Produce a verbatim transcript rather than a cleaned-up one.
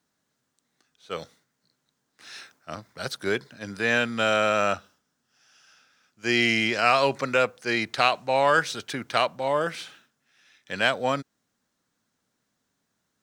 So uh, that's good. And then uh, the I opened up the top bars, the two top bars, and that one